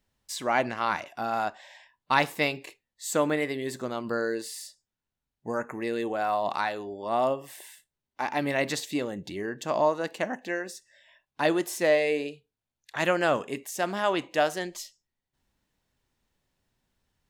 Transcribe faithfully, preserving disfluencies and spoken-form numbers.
It's riding high. Uh, I think so many of the musical numbers work really well. I love, I, I mean, I just feel endeared to all the characters. I would say, I don't know, it somehow it doesn't,